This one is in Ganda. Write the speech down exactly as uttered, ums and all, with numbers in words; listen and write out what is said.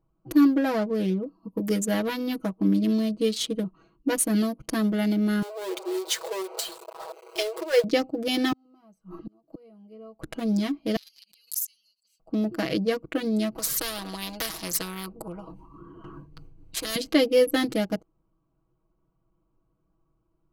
Okutambula wabweru okugeza abannyuka ku mirimu egy'ekiro basaana okutambula ne manvuuli n'ekikooti. Enkuba ejja kugenda mu maaso n'okweyongera okutonnya era ng'ekumuka ejja kutonnya ku ssaawa mwenda ez'olweggulo. Kino kitegeeza nti akati